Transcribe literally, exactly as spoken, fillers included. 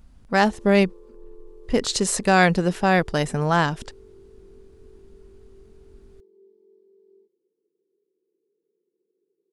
Rathbury pitched his cigar into the fireplace and laughed.